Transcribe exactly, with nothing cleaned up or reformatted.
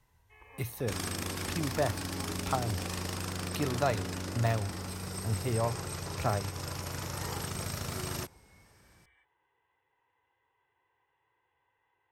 Uthr, rhywbeth, pan, gilddail, mewn, angheuol, rhai.